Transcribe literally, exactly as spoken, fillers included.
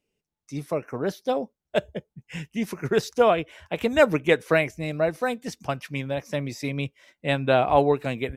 DeForcaristo? DeForcaristo. I, I can never get Frank's name right. Frank, just punch me the next time you see me, and uh, I'll work on getting